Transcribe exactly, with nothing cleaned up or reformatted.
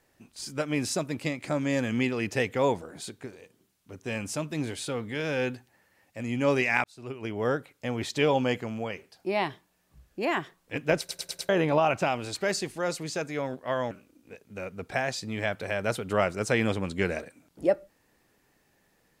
So that means something can't come in and immediately take over. So, but then some things are so good, and you know they absolutely work, and we still make them wait. Yeah, yeah. It, that's frustrating a lot of times, especially for us. We set the own, our own the the passion you have to have. That's what drives. That's how you know someone's good at it. Yep.